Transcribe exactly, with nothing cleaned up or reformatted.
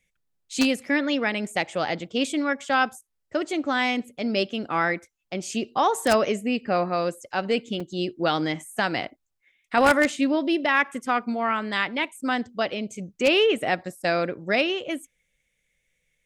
She is currently running sexual education workshops, coaching clients, and making art. And she also is the co-host of the Kinky Wellness Summit. However, she will be back to talk more on that next month. But in today's episode, Ray is